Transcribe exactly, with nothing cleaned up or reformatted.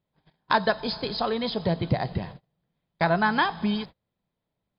Adab istiqsal ini sudah tidak ada. Karena Nabi